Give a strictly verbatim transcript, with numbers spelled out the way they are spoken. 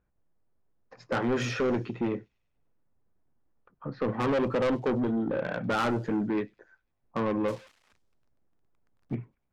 تستحملوش الشغل الكتير. سبحان الله كرمكم بال- بقعدة البيت. سبحان الله.